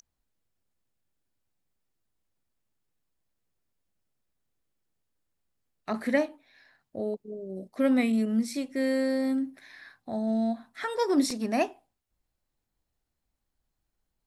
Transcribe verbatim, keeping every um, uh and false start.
아, 그래? 어, 그러면 이 음식은, 어, 한국 음식이네?